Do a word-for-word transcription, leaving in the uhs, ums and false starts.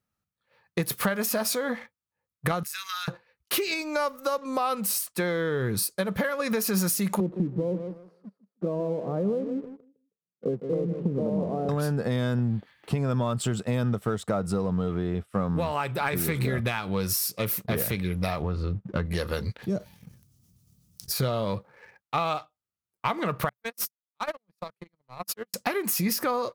its predecessor, Godzilla, King of the Monsters. And apparently this is a sequel to both Skull Island, Skull Island and King of the Monsters and the first Godzilla movie from. Well, I, I figured that was I, f- yeah. I figured that was a, a given. Yeah. So, uh, I'm gonna preface. I only saw King of the Monsters. I didn't see Skull